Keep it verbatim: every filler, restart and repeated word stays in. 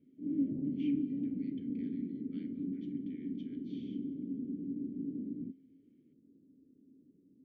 He showed me the way to Galilee Bible Presbyterian Church.